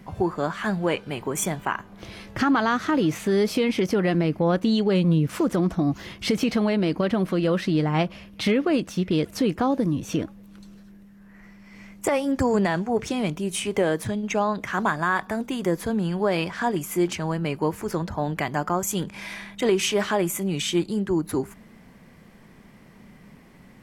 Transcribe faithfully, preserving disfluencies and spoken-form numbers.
护和捍卫美国宪法。卡马拉·哈里斯宣誓就任美国第一位女副总统，使其成为美国政府有史以来职位级别最高的女性。在印度南部偏远地区的村庄卡马拉，当地的村民为哈里斯成为美国副总统感到高兴。这里是哈里斯女士印度祖父